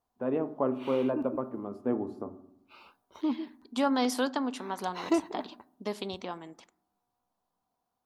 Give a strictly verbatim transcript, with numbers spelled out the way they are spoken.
Daria, ¿cuál fue la etapa que más te gustó? Yo me disfruté mucho más la universitaria, definitivamente.